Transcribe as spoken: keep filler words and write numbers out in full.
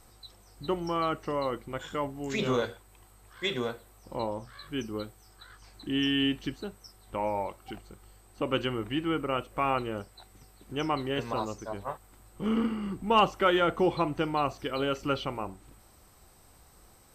Domeczek na krawuję. Widły. Widły. O, widły. I chipsy? Tak, chipsy. Co, będziemy widły brać? Panie. Nie mam miejsca maska, na takie. Ha? Maska, ja kocham te maski, ale ja slasha mam.